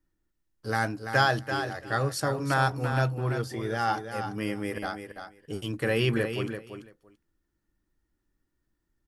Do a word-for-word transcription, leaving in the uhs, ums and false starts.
La Antártida causa una, una curiosidad en mí, mira, increíble, porque